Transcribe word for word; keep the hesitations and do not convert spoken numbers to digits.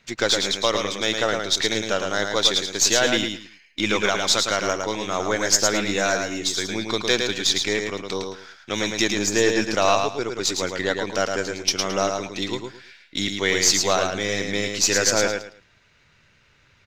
justificaciones para unos medicamentos que necesitaron una adecuación especial y, y logramos sacarla con una buena estabilidad y estoy muy contento. Yo sé que de pronto no me entiendes de, del trabajo, pero pues igual quería contarte, hace mucho no hablaba contigo y pues igual me, me quisiera saber